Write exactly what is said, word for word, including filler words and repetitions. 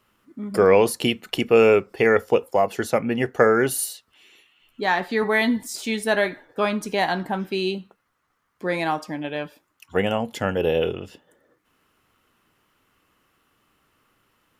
Mm-hmm. Girls, keep keep a pair of flip-flops or something in your purse. Yeah, if you're wearing shoes that are going to get uncomfy, bring an alternative. Bring an alternative.